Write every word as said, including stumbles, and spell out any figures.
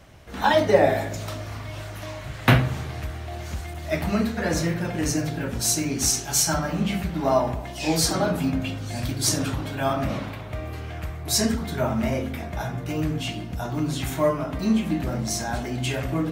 Hi there! É com muito prazer que eu apresento para vocês a sala individual ou sala V I P aqui do Centro Cultural América. O Centro Cultural América atende alunos de forma individualizada e de acordo